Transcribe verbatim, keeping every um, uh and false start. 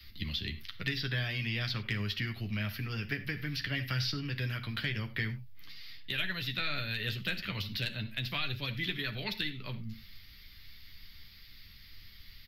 I må se. Og det er så der en af jeres opgaver i styregruppen er at finde ud af, hvem, hvem skal rent faktisk sidde med den her konkrete opgave? Ja, der kan man sige, der er jeg som dansk repræsentant ansvarlig for, at vi leverer vores del, og